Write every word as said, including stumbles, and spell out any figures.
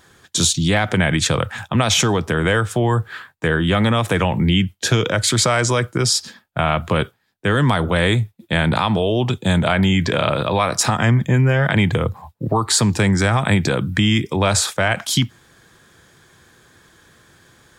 just yapping at each other. I'm not sure what they're there for. They're young enough. They don't need to exercise like this, uh, but they're in my way, and I'm old and I need uh, a lot of time in there. I need to work some things out. I need to be less fat, keep